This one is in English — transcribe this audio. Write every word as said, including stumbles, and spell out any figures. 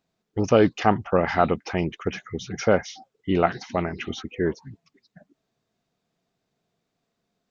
Although Campra had obtained critical success, he lacked financial security.